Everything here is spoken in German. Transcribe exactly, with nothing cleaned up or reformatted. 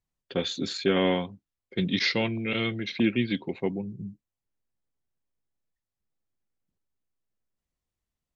Das ist ja, finde ich schon, äh, mit viel Risiko verbunden.